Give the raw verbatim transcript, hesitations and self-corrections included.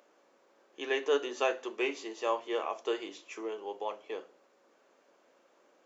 He later decided to base himself here after his children were born here.